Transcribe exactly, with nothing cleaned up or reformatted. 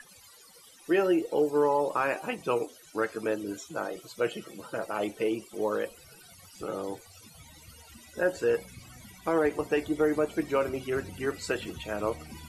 really, overall, I, I don't recommend this knife, especially for what I paid for it. So, that's it. Alright, well, thank you very much for joining me here at the Gear Obsession channel.